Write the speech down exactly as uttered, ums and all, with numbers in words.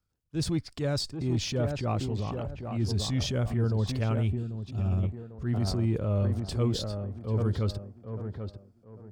This week's guest this is week's Chef guest Josh Lozano. He is a sous chef here in Orange County, uh, previously of Toast over in Costa.